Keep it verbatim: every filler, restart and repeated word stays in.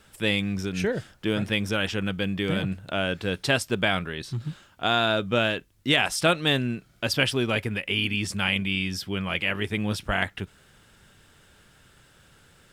things and sure. doing right. things that I shouldn't have been doing yeah. uh, to test the boundaries. Mm-hmm. Uh, but yeah, stuntmen, especially like in the eighties, nineties, when like everything was practical.